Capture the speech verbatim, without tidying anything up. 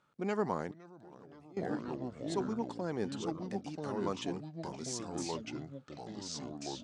But never mind. Here. So we will climb into it and eat our luncheon on the seats.